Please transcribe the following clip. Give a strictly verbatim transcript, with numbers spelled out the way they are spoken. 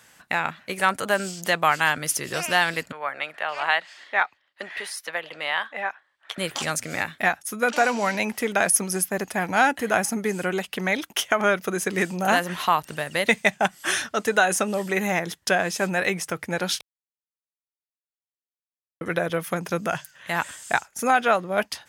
Ja, ikke sant? Og den, det barnet er med i studio, så det er jo en liten warning til alle her. Ja. Hun puster veldig mye. Ja. Knirker ganske mye. Ja, så dette er en warning til deg som synes det er irriterende, til deg som begynner å lekke melk av å høre på disse lydene. Til deg som hater babyer. Ja, og til deg som nå blir helt, kjenner eggstokkene rasle. Vurderer å få en tredje. Ja. Ja, så nå er det advart.